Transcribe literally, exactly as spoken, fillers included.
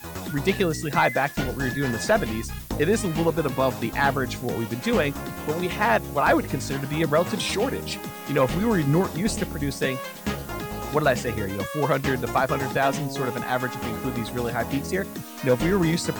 ridiculously high back to what we were doing in the seventies. It is a little bit above the average for what we've been doing, but we had what I would consider to be a relative shortage. You know, if we were used to producing, what did I say here? You know, four hundred to five hundred thousand, sort of an average if we include these really high peaks here. You know, if we were used to